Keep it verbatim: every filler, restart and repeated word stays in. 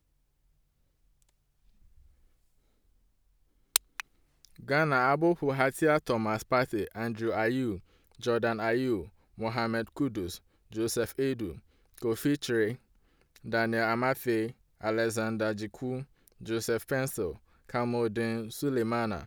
Ghana Abofu Hatia Thomas Partey, Andrew Ayew, Jordan Ayew, Mohamed Kudus, Joseph Edu, Kofi Tre, Daniel Amafe, Alexander Jiku, Joseph Pencil, Kamaldeen Sulemana,